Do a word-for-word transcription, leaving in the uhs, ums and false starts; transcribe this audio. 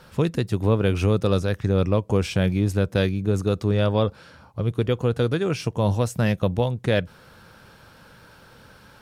Folytatjuk Vavreg Zsolttal, az Equilor lakossági üzletág igazgatójával, amikor gyakorlatilag nagyon sokan használják a bankert.